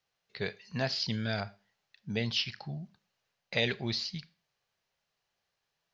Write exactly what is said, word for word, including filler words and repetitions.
Que Nassima Benchicou, elle aussi